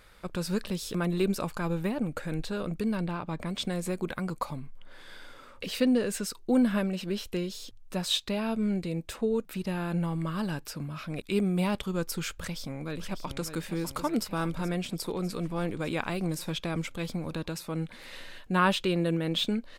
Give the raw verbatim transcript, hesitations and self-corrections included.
ob das wirklich meine Lebensaufgabe werden könnte und bin dann da aber ganz schnell sehr gut angekommen. Ich finde, es ist unheimlich wichtig, das Sterben, den Tod wieder normaler zu machen, eben mehr drüber zu sprechen, weil ich habe auch das Gefühl, es kommen zwar ein paar Menschen zu uns und wollen über ihr eigenes Versterben sprechen oder das von nahestehenden Menschen,